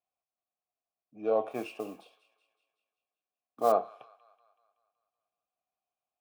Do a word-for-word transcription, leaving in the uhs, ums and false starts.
Ja, okay, stimmt. Ah.